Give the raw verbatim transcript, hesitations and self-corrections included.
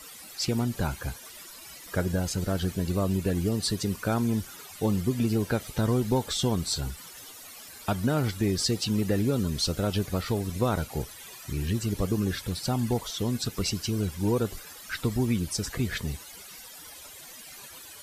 Сьямантака. Когда Савраджит надевал медальон с этим камнем, он выглядел как второй бог солнца. Однажды с этим медальоном Сатраджит вошел в Двараку, и жители подумали, что сам бог солнца посетил их город, чтобы увидеться с Кришной.